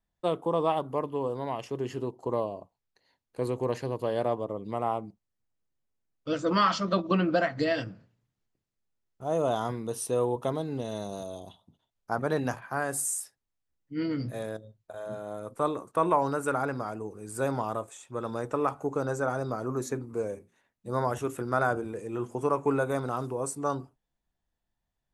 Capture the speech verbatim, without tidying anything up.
الكرة ضاعت برضه، إمام عاشور يشوط الكرة، كذا كرة شاطة طيارة بره الملعب. بس ما عشان ده الجون امبارح جام. أيوة يا عم، بس وكمان آه، عماد النحاس امم. آه، آه، طل- طلع ونزل علي معلول ازاي ما اعرفش بقى، لما يطلع كوكا نزل علي معلول ويسيب آه، امام عاشور في الملعب اللي اللي الخطوره كلها جايه من عنده اصلا.